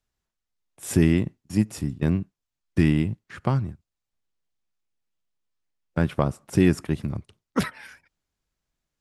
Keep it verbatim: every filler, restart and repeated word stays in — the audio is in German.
C. Sizilien. D. Spanien. Nein, Spaß. C ist Griechenland.